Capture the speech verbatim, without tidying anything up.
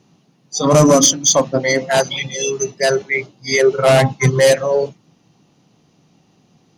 Several versions of the name have been used: Galbraith, Gael, Rag, Gallero.